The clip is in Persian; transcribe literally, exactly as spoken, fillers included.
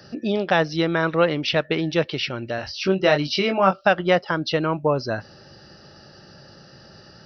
این قضیه من را امشب به اینجا کشانده است، چون دریچه موفقیت همچنان باز است.